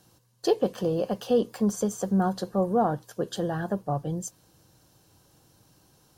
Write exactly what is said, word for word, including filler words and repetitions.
Typically, a cake consists of multiple rods which allow the bobbins